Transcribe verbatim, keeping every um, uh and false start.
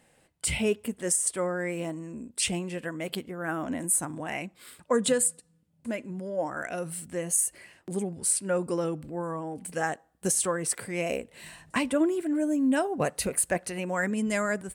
take this story and change it or make it your own in some way, or just make more of this little snow globe world that the stories create. I don't even really know what to expect anymore. I mean, there are the